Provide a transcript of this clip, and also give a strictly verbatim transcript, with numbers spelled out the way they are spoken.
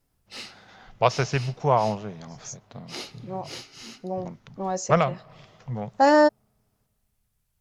Bon, ça s'est beaucoup arrangé, en fait, hein. Bon, bon, ouais, c'est Voilà. clair. Bon. Euh,